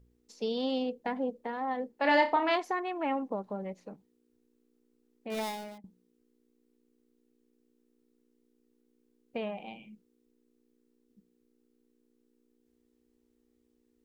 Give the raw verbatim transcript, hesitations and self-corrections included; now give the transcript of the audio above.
citas y tal. Pero después me desanimé un poco de eso. Eh, eh,